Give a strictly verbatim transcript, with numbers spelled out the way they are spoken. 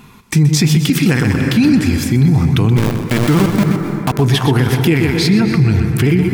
Την Τσεχική Φιλαρμονική είναι διευθύνει ο Αντώνιο Πέτρο από δισκογραφική εργασία του Νοεμβρίου